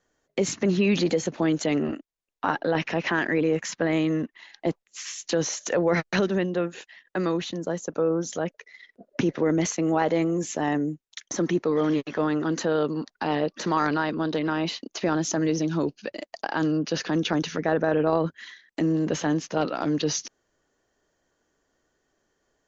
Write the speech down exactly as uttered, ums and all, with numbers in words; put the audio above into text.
it's been hugely disappointing. Uh, like, I can't really explain. It's just a whirlwind of emotions, I suppose. Like, people were missing weddings. Um, some people were only going until uh, tomorrow night, Monday night. To be honest, I'm losing hope and just kind of trying to forget about it all, in the sense that I'm just